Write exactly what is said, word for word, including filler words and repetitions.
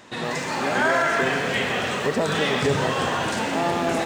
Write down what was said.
What time is it in the gym? Uh,